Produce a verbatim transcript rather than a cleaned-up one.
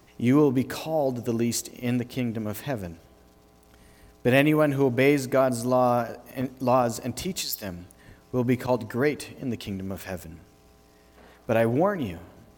You will be called the least in the kingdom of heaven. But anyone who obeys God's law and laws and teaches them will be called great in the kingdom of heaven. But I warn you